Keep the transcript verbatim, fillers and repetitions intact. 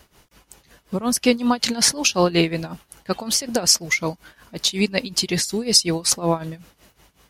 Вронский внимательно слушал Левина, как он всегда слушал, очевидно интересуясь его словами.